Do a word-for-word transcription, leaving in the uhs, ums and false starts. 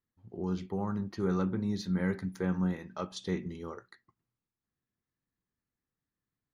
was born into a Lebanese-American family in upstate New York.